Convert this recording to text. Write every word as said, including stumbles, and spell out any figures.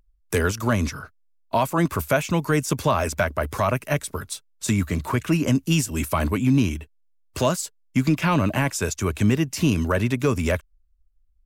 There's Grainger, offering professional-grade supplies backed by product experts so you can quickly and easily find what you need. Plus, you can count on access to a committed team ready to go the extra